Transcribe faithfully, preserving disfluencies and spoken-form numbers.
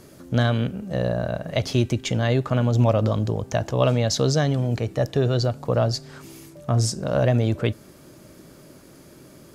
nem egy hétig csináljuk, hanem az maradandó. Tehát ha valamihez hozzányúlunk egy tetőhöz, akkor az, az reméljük, hogy